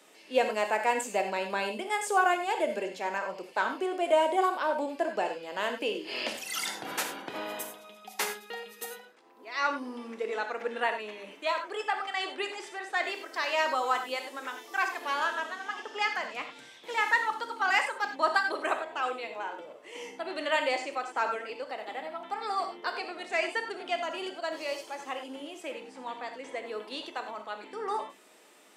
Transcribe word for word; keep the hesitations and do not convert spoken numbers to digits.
Ia mengatakan sedang main-main dengan suaranya dan berencana untuk tampil beda dalam album terbarunya nanti. Yam, jadi lapar beneran nih. Tiap berita mengenai Britney Spears tadi percaya bahwa dia tuh memang keras kepala karena memang itu kelihatan ya. Kelihatan waktu kepalanya sempat botak beberapa tahun yang lalu. Tapi beneran deh, sifat stubborn itu kadang-kadang emang perlu. Oke pemirsa Insert, demikian tadi liputan V O Express hari ini. Saya Devi Sumol Petlis dan Yogi, kita mohon pamit dulu.